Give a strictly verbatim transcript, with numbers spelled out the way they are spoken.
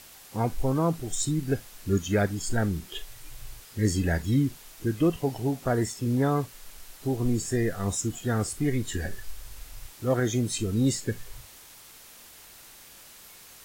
en prenant pour cible le djihad islamique. Mais il a dit que d'autres groupes palestiniens fournissaient un soutien spirituel. Le régime sioniste